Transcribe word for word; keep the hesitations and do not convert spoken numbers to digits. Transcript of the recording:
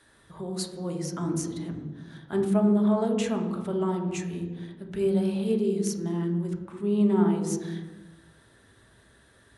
A hoarse voice answered him, and from the hollow trunk of a lime tree appeared a hideous man with green eyes